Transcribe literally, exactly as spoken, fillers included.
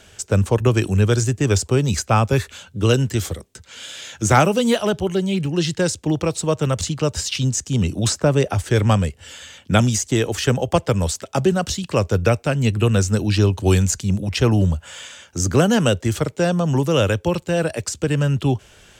Stanfordovy univerzity ve Spojených státech Glenn Tifford. Zároveň je ale podle něj důležité spolupracovat například s čínskými ústavy a firmami. Na místě je ovšem opatrnost, aby například data někdo nezneužil k vojenským účelům. S Glennem Tiffordem mluvil reportér experimentu